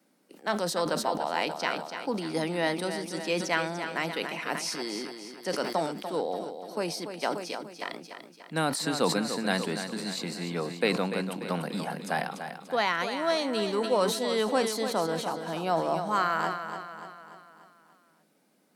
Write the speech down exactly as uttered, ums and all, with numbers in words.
那个时候的宝宝来讲，护理人员就是直接将奶嘴给他吃，这个动作会是比较简单。那吃手跟吃奶嘴是不是其实有被动跟主动的意涵在啊？对啊，因为你如果是会吃手的小朋友的话，